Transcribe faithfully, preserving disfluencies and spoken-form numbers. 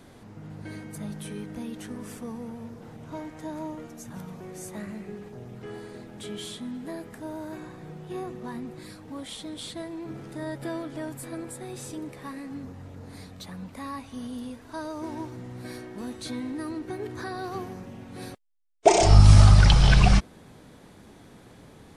在举杯祝福后都走散，只是那个夜晚，我深深的都留藏在心坎。长大以后，我只能奔跑。